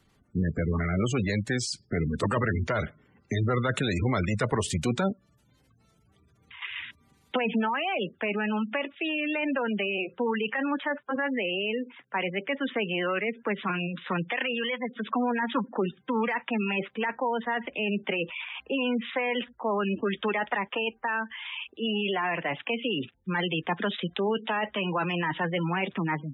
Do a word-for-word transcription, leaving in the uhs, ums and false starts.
Me perdonarán los oyentes, pero me toca preguntar. ¿Es verdad que le dijo maldita prostituta? Pues no él, pero en un perfil en donde publican muchas cosas de él, parece que sus seguidores pues son, son terribles. Esto es como una subcultura que mezcla cosas entre incels con cultura traqueta, y la verdad es que sí, maldita prostituta, tengo amenazas de muerte, unas